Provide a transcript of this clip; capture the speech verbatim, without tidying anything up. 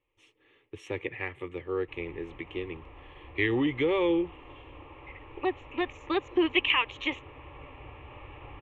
The second half of the hurricane is beginning. Here we go. Let's let's let's move the couch just